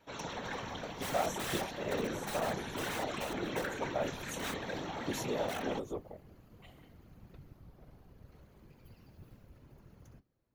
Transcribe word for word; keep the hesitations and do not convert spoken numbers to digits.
bisher ohne Wirkung.